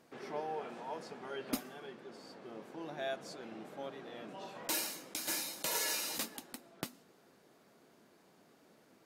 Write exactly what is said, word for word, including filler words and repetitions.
Pro and also very dynamic is the full heads in fourteen inch.